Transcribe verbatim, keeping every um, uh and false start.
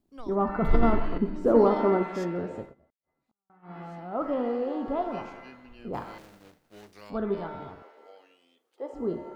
No. You're welcome. You're so welcome. I'm sure you're sick. Uh, okay, Taylor. Yeah. What are we talking about? This week.